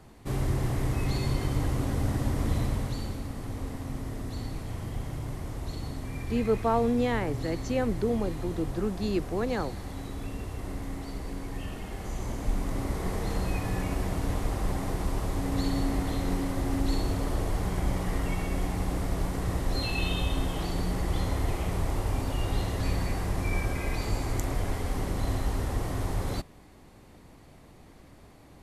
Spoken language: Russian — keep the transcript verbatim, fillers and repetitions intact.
Ты выполняй, затем думать будут другие, понял?